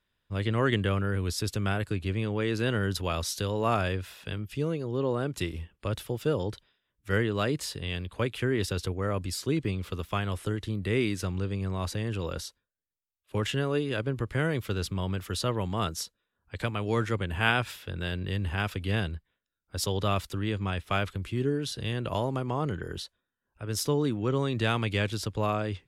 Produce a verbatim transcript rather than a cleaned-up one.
Like an organ donor who is systematically giving away his innards while still alive, I'm feeling a little empty, but fulfilled, very light, and quite curious as to where I'll be sleeping for the final thirteen days I'm living in Los Angeles. Fortunately, I've been preparing for this moment for several months. I cut my wardrobe in half, and then in half again. I sold off three of my five computers and all of my monitors. I've been slowly whittling down my gadget supply,